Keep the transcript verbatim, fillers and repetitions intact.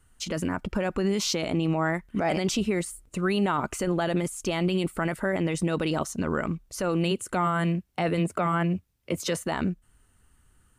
She doesn't have to put up with this shit anymore. Right. And then she hears three knocks and Lettum is standing in front of her and there's nobody else in the room. So Nate's gone. Evan's gone. It's just them.